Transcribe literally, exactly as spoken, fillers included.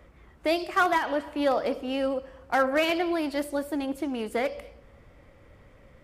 Think how that would feel if you are randomly just listening to music